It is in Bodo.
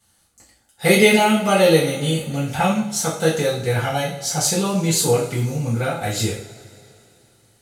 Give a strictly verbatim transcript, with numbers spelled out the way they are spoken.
हेइडेनआ बादायलायनायनि मोनथाम साबटाइटेल देरहानाय सासेल' मिस वर्ल्ड बिमुं मोनग्रा आइजो।